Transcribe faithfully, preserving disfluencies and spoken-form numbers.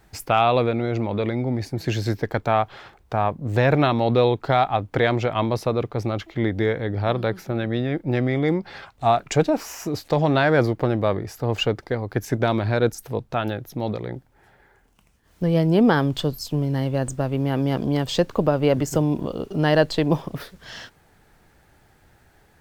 stále venuješ modelingu? Myslím si, že si taká tá, tá verná modelka a priam, že ambasádorka značky Lidie Egghardt, ak sa nemýlim. A čo ťa z toho najviac úplne baví, z toho všetkého, keď si dáme herectvo, tanec, modeling? No ja nemám, čo mi najviac baví. Mňa, mňa, mňa všetko baví, aby som najradšej mo-